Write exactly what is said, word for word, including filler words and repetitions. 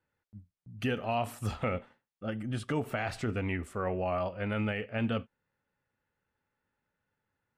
get off the, like, just go faster than you for a while, and then they end up